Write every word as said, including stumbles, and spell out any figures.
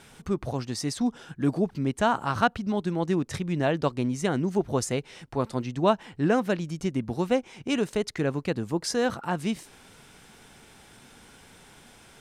Peu proche de ses sous, le groupe Meta a rapidement demandé au tribunal d'organiser un nouveau procès, pointant du doigt l'invalidité des brevets et le fait que l'avocat de Voxer avait